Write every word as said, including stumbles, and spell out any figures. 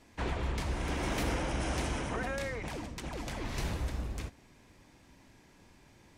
Grenade!